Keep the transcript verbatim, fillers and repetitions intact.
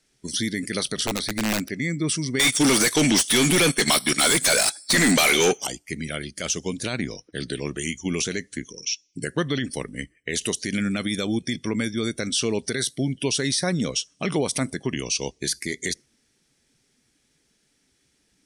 Consideren que las personas siguen manteniendo sus vehículos de combustión durante más de una década. Sin embargo, hay que mirar el caso contrario, el de los vehículos eléctricos. De acuerdo al informe, estos tienen una vida útil promedio de tan solo tres punto seis años. Algo bastante curioso es que